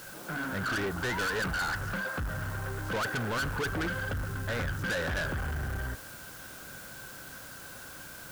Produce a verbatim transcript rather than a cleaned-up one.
and create bigger impact, so I can learn quickly and stay ahead.